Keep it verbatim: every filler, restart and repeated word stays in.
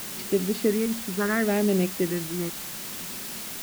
İşte dışarıya hiçbir zarar vermemektedir diye